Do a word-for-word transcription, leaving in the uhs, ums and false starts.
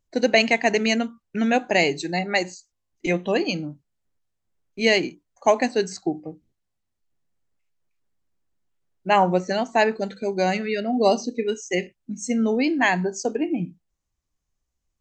Tudo bem que a academia é no, no meu prédio, né? Mas eu tô indo. E aí? Qual que é a sua desculpa? Não, você não sabe quanto que eu ganho e eu não gosto que você insinue nada sobre mim.